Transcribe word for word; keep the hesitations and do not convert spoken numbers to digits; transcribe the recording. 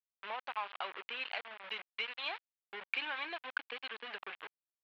مطعم أو أوتيل قد الدنيا، وبكلمة منّك ممكن تهدي الأوتيل ده كلّه.